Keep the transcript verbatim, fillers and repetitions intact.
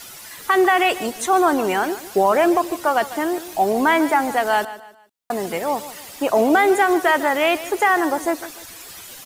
한 달에 이천 원이면 워렌 버핏과 같은 억만장자가 하는데요. 이 억만장자들을 투자하는 것을